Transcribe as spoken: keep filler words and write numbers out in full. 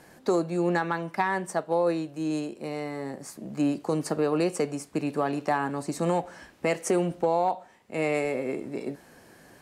di una mancanza poi di, eh, di consapevolezza e di spiritualità, no? Si sono perse un po' eh,